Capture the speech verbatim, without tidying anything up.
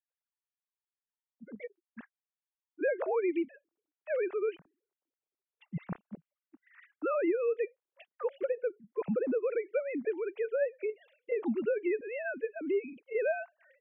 No, yo te comprendo, comprendo correctamente, porque sabes que el computador que yo tenía antes también era